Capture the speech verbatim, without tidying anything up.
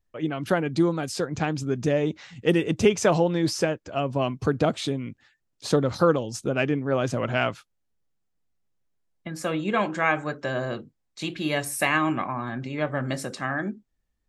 you know, I'm trying to do them at certain times of the day. It it takes a whole new set of um, production sort of hurdles that I didn't realize I would have. And so you don't drive with the G P S sound on. Do you ever miss a turn?